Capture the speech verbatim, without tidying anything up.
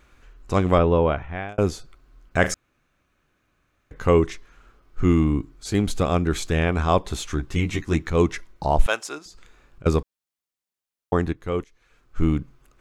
Tagovailoa has excellent coach who seems to understand how to strategically coach offenses as a oriented coach who